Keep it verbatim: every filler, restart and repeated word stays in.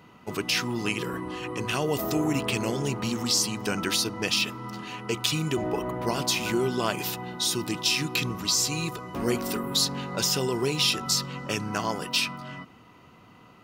of a true leader, and how authority can only be received under submission. A kingdom book brought to your life so that you can receive breakthroughs, accelerations, and knowledge.